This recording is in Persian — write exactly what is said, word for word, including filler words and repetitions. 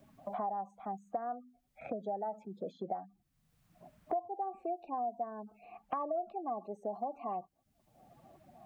پرست هستم خجالت می‌کشیدم. با خودم فکر کردم الان که مدرسه ها